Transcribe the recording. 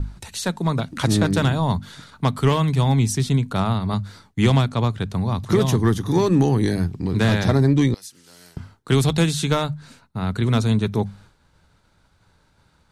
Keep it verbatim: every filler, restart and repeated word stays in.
택시 잡고 막 같이 음. 갔잖아요. 막 그런 경험이 있으시니까 막 위험할까봐 그랬던 것 같고요. 그렇죠, 그렇죠. 그건 뭐 예, 뭐 네. 잘한 행동인 것 같습니다. 그리고 서태지 씨가 아 그리고 나서 이제 또